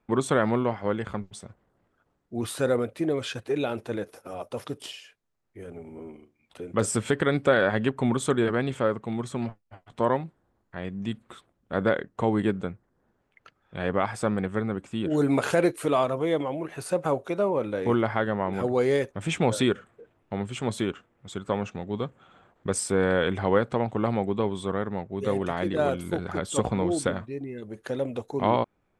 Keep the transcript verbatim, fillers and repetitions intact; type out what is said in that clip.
بروسر يعمل له حوالي خمسة. والسرامنتينا مش هتقل عن ثلاثة اعتقدش. يعني م- انت انت بس الفكرة انت هتجيب كومبرسور ياباني، فكومبرسور محترم هيديك أداء قوي جدا، هيبقى أحسن من انفيرنا بكتير. والمخارج في العربية معمول حسابها وكده ولا ايه؟ كل حاجة معمولة. الهوايات. مفيش مواسير، هو مفيش مواسير، مواسير طبعا مش موجودة. بس آه، الهوايات طبعا كلها موجودة، والزراير موجودة، يعني انت والعالي كده هتفك والسخنة التخروب والساقعة. الدنيا بالكلام ده كله. اه